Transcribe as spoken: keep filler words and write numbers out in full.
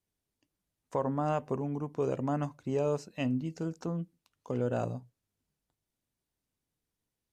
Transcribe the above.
Formada por un grupo de hermanos criados en Littleton, Colorado.